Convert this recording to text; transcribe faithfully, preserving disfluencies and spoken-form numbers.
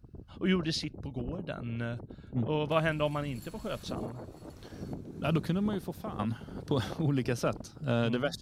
och gjorde sitt på gården. Mm. Och vad hände om man inte var skötsam? Ja, då kunde man ju få fan på olika sätt. Mm. Det värsta